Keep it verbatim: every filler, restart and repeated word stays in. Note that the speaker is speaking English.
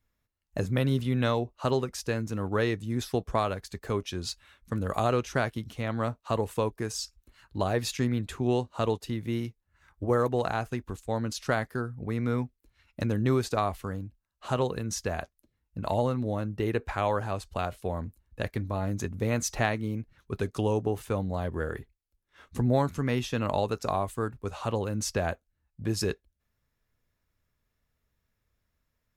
As many of you know, Hudl extends an array of useful products to coaches, from their auto-tracking camera, Hudl Focus, live streaming tool, Hudl T V, wearable athlete performance tracker, Wemu, and their newest offering, Hudl Instat, an all-in-one data powerhouse platform that combines advanced tagging with a global film library. For more information on all that's offered with Hudl Instat, visit